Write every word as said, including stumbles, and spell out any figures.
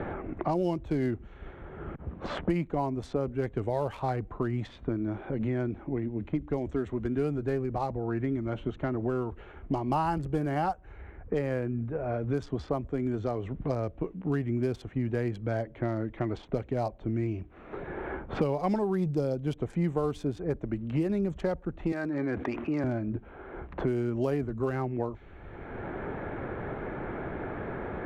I want to speak on the subject of our high priest. And uh, again, we, we keep going through this. We've been doing the daily Bible reading, and that's just kind of where my mind's been at. And uh, this was something, as I was uh, put, reading this a few days back, kind of, kind of stuck out to me. So I'm going to read the, just a few verses at the beginning of chapter ten and at the end to lay the groundwork.